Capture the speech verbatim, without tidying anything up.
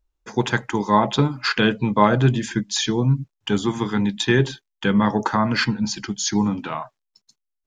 Protektorate stellten beide die Fiktion der Souveränität der marokkanischen Institutionen dar.